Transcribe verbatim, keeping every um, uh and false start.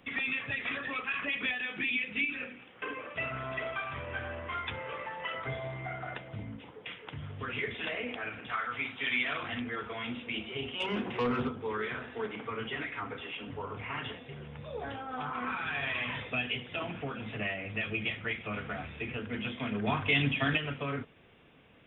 If they triple, they better be Adidas. We're here today at a photography studio, and we're going to be taking photos of Gloria for the photogenic competition for her pageant. Hi. But it's so important today that we get great photographs, because we're just going to walk in, turn in the photo.